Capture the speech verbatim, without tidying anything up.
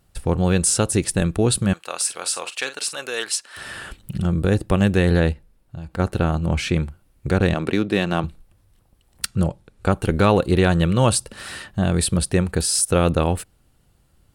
Formula viens sacīkstiem posmiem tās ir vesels četras nedēļas, bet pa nedēļai katrā no šīm garajām brīvdienām no katra gala ir jāņem nost, vismaz tiem, kas strādā